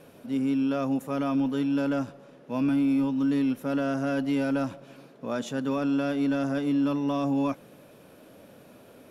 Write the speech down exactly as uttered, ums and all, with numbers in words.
يهده الله فلا مضل له ومن يضلل فلا هادي له وأشهد أن لا إله إلا الله وحده